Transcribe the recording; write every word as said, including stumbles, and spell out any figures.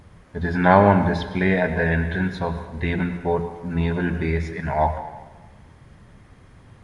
It is now on display at the entrance of Devonport Naval Base in Auckland.